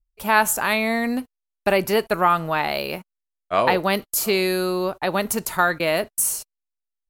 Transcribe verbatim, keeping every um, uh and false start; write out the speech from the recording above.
cast iron, but I did it the wrong way. Oh. I went to I went to Target